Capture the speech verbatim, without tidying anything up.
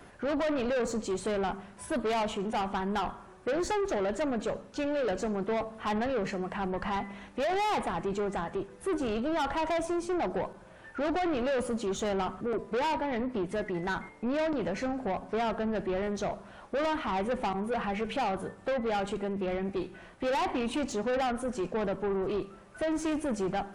如果你六十几岁了，四不要寻找烦恼。人生走了这么久，经历了这么多，还能有什么看不开？别人爱咋地就咋地，自己一定要开开心心的过。如果你六十几岁了，不不要跟人比这比那，你有你的生活，不要跟着别人走。无论孩子、房子还是票子，都不要去跟别人比，比来比去只会让自己过得不如意。珍惜自己的，